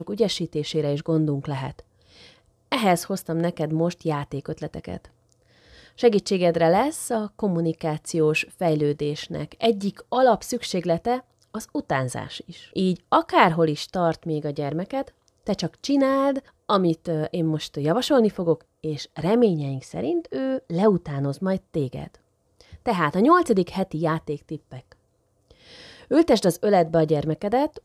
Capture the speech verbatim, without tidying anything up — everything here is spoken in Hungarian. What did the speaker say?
ügyesítésére is gondunk lehet. Ehhez hoztam neked most játékötleteket. Segítségedre lesz a kommunikációs fejlődésnek egyik alapszükséglete az utánzás is. Így akárhol is tart még a gyermeked, te csak csináld, amit én most javasolni fogok, és reményeink szerint ő leutánoz majd téged. Tehát a nyolcadik heti játéktippek. Ültesd az öletbe a gyermekedet,